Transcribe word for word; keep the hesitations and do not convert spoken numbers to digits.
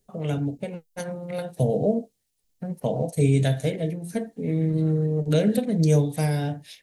Còn là một cái lăng lăng cổ. Lăng cổ thì đã thấy là du khách ừm, đến rất là nhiều, và